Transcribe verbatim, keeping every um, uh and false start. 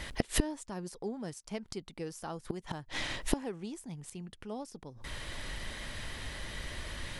At first I was almost tempted to go south with her, for her reasoning seemed plausible.